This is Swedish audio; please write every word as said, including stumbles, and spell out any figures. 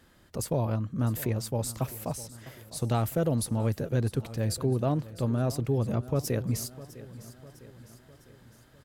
svaren men fel svar straffas. Så därför är de som har varit väldigt duktiga i skolan, de är alltså dåliga på att se ett misstag.